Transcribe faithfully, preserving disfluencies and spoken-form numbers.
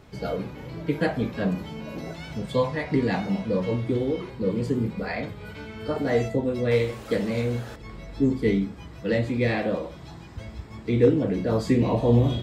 sợ tiếp khách nhiệt tình. Một số khác đi làm bằng mặc đồ công chúa, đồ nữ sinh Nhật Bản, cosplay Fumeware, Chanel, Gucci, Balenciaga đồ. Đi đứng mà được đâu siêu mẫu không á.